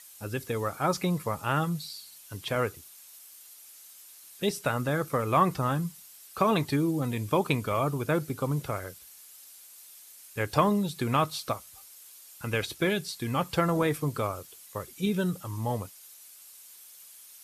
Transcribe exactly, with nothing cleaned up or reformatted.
as if they were asking for alms and charity. They stand there for a long time, calling to and invoking God without becoming tired. Their tongues do not stop, and their spirits do not turn away from God for even a moment.